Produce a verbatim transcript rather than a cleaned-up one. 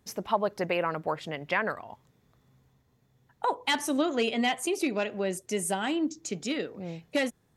the public debate on abortion in general. Oh, absolutely. And that seems to be what it was designed to do. Mm. Because